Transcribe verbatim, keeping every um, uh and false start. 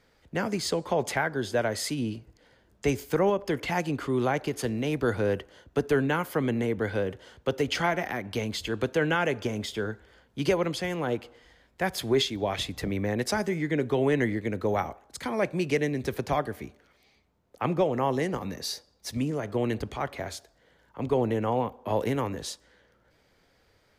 Now these so-called taggers that I see, they throw up their tagging crew like it's a neighborhood, but they're not from a neighborhood, but they try to act gangster, but they're not a gangster. You get what I'm saying? Like, that's wishy-washy to me, man. It's either you're going to go in or you're going to go out. It's kind of like me getting into photography. I'm going all in on this. It's me like going into podcast. I'm going in all, all in on this.